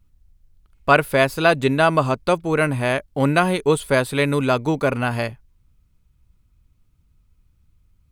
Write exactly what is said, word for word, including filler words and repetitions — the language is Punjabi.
ਪਰ ਫੈਸਲਾ ਜਿੰਨਾ ਮਹੱਤਵਪੂਰਨ ਹੈ, ਓਨਾ ਹੀ ਉਸ ਫੈਸਲੇ ਨੂੰ ਲਾਗੂ ਕਰਨਾ ਹੈ।